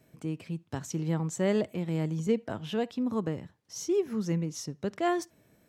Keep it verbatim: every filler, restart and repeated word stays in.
été écrite par Sylvia Ansel et réalisée par Joachim Robert. Si vous aimez ce podcast,